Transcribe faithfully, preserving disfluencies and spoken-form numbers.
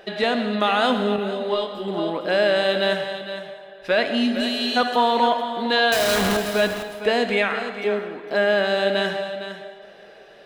جمعه وقرآنه فإذا قرأناه فاتبع قرآنه